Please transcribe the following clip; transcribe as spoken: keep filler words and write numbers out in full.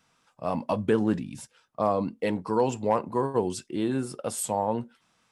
um, abilities. Um, and Girls Want Girls is a song